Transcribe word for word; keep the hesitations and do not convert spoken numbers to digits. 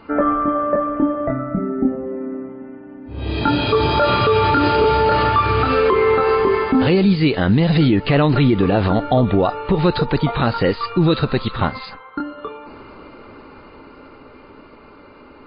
Réalisez un merveilleux calendrier de l'Avent en bois pour votre petite princesse ou votre petit prince.